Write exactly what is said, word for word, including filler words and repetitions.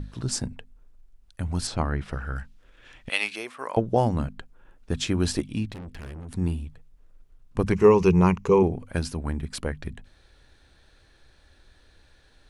listened and was sorry for her, and he gave her a walnut that she was to eat in time of need. But the girl did not go as the wind expected.